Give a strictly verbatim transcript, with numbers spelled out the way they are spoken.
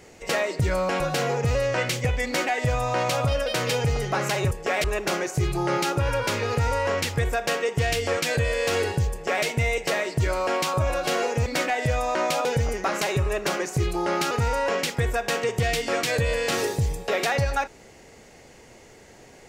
Jai yo, ni yo pimina yo. Pasa yo jai no me simu. Ni pesa bede jai yo mere. Jai ne jai yo, pimina yo. Pasa yo no me simu. Ni pesa bede jai yo mere. Jai yo